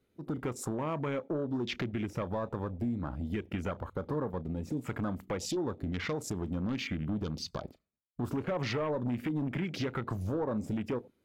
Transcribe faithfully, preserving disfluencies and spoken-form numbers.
Только слабое облачко белесоватого дыма, едкий запах которого доносился к нам в поселок и мешал сегодня ночью людям спать. Услыхав жалобный Фенин крик, я как ворон слетел